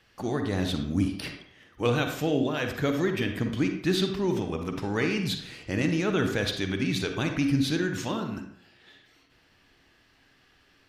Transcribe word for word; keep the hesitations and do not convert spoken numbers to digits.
Gorgasm Week will have full live coverage and complete disapproval of the parades and any other festivities that might be considered fun.